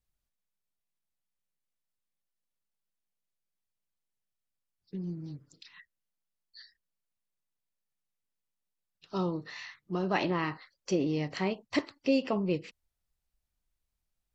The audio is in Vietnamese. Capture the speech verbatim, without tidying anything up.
Ừm. Ừ, bởi vậy là chị thấy thích cái công việc